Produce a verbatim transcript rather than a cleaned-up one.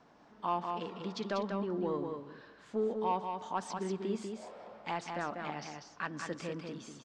of a digital new world full of possibilities as well as uncertainties.